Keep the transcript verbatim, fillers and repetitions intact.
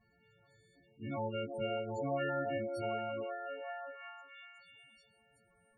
You know that uh, there's no arrogance uh,